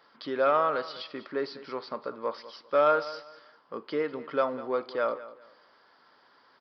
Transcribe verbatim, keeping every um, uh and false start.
qui est là. Là, si je fais play, c'est toujours sympa de voir ce qui se passe. Ok, donc là, on voit qu'il y a